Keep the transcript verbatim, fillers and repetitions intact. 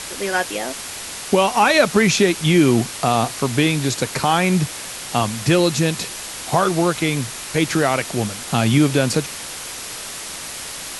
absolutely love you. Well, I appreciate you uh, for being just a kind, um, diligent, hardworking, patriotic woman. Uh, you have done such